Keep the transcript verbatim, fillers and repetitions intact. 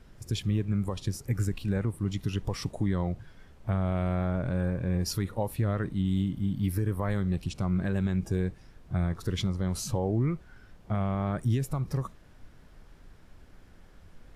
Jesteśmy jednym właśnie z egzekillerów, ludzi, którzy poszukują e, e, swoich ofiar i, i, i wyrywają im jakieś tam elementy, e, które się nazywają soul. E, jest tam trochę